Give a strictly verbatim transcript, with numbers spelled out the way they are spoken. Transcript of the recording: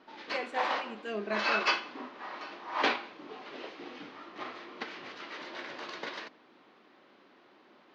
Y él se hace amiguito de un ratón.